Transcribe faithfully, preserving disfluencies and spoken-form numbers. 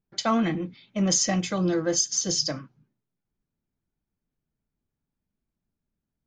serotonin in the central nervous system.